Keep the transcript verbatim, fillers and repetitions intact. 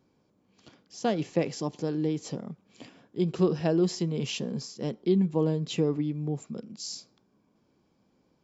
Side effects of the latter include hallucinations and involuntary movements.